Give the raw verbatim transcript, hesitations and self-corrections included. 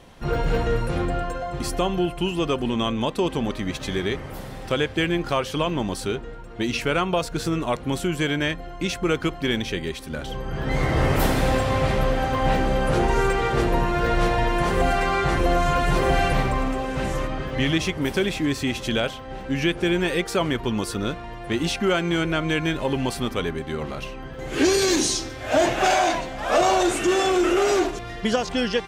İstanbul Tuzla'da bulunan Mata Otomotiv işçileri, taleplerinin karşılanmaması ve işveren baskısının artması üzerine iş bırakıp direnişe geçtiler. Birleşik Metal İş üyesi işçiler, ücretlerine ek zam yapılmasını ve iş güvenliği önlemlerinin alınmasını talep ediyorlar. İş, ekmek, özgürlük! Biz asgari ücret